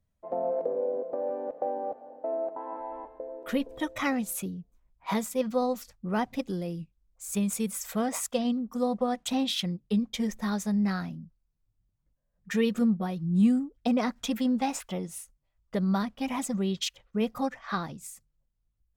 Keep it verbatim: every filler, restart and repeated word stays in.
Cryptocurrency has evolved rapidly since it first gained global attention in two thousand nine. Driven by new and active investors, the market has reached record highs.